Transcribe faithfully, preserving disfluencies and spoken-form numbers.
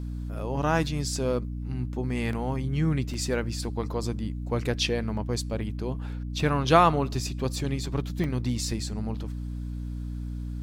uh, Origins uh, un po' meno, in Unity si era visto qualcosa di qualche accenno ma poi è sparito. C'erano già molte situazioni, soprattutto in Odyssey sono molto